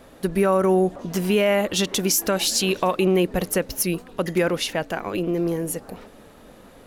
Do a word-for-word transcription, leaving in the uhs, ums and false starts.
odbioru, dwie rzeczywistości o innej percepcji odbioru świata, o innym języku.